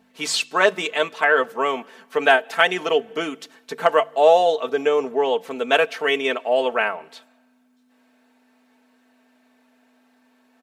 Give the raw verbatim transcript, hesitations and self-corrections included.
He spread the empire of Rome from that tiny little boot to cover all of the known world, from the Mediterranean all around.